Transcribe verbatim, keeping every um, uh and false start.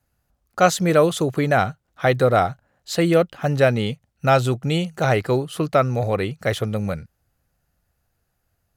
काश्मीराव सौफैना हायदरा सैय्यद हानजानि नाजुकनि गाहायखौ सुल्तान महरै गायसनदोंमोन।